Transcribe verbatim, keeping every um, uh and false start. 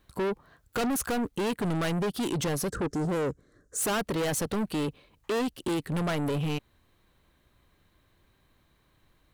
کو کم از کم ایک نمائندے کی اجازت ہوتی ہے۔ سات ریاستوں کے ایک ایک نمائندے ہیں۔